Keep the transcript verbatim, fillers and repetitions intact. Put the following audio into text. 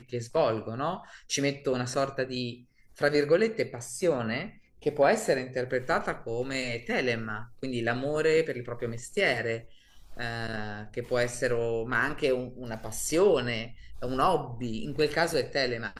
che svolgo, no? Ci metto una sorta di, fra virgolette, passione che può essere interpretata come telema, quindi l'amore per il proprio mestiere, eh, che può essere, o- ma anche un- una passione, un hobby, in quel caso è telema.